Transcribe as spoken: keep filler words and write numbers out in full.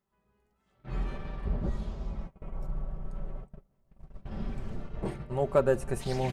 Ну-ка, дайте-ка сниму.